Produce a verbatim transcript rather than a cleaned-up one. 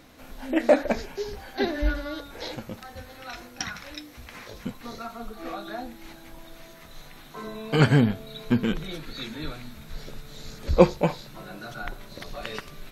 Magkakagusto agad. Hindi, imposible yun. Oh, oh.